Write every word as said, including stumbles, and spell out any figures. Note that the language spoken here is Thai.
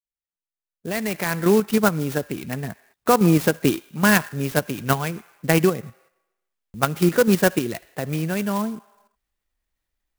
และในการรู้ที่ว่ามีสตินั้นน่ะก็มีสติมากมีสติน้อยได้ด้วยบางทีก็มีสติแหละแต่มีน้อย